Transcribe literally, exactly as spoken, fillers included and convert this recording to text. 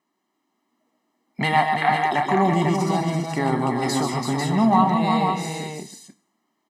Mais la, la, la Colombie-Britannique, euh, bon, bien sûr, je connais le nom, hein, mais